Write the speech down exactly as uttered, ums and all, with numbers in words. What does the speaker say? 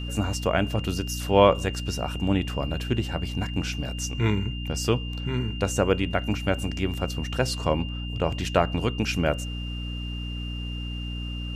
Dann hast du einfach, du sitzt vor sechs bis acht Monitoren. Natürlich habe ich Nackenschmerzen, hm. weißt du? Hm. Dass aber die Nackenschmerzen gegebenenfalls vom Stress kommen oder auch die starken Rückenschmerzen.